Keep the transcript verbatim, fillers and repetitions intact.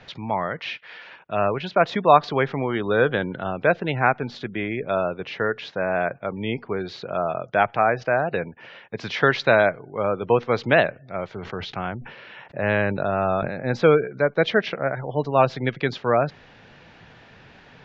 March, uh, which is about two blocks away from where we live, and uh, Bethany happens to be uh, the church that Amnique was uh, baptized at, and it's a church that uh, the both of us met uh, for the first time, and uh, and so that that church holds a lot of significance for us.